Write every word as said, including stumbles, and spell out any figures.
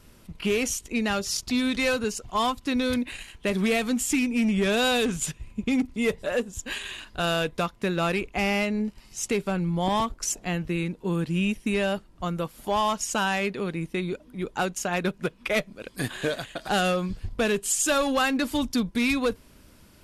guest in our studio this afternoon that we haven't seen in years. in years. Uh, Doctor Laurie Ann, Stefan Marks, and then Orithia on the far side. Orithia, you, you outside of the camera. um, but it's so wonderful to be with